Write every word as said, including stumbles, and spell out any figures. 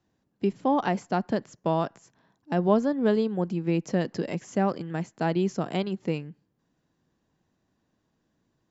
before I started sports I wasn't really motivated to excel in my studies or anything